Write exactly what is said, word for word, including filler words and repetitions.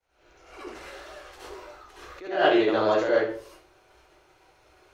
Get out of here, don't like trade.